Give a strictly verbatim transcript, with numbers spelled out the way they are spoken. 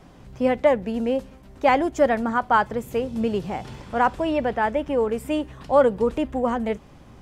Theatre B में कैलूचरण महापात्र से मिली है। और आपको ये बता दें कि ओडिसी और गोटीपुआ नृत्य